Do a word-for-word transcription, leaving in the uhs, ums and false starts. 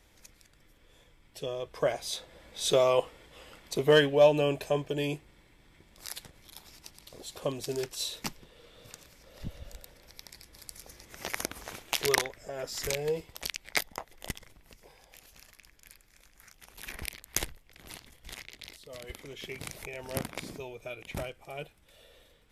to press. So it's a very well-known company. This comes in its little assay. Sorry for the shaky camera, still without a tripod.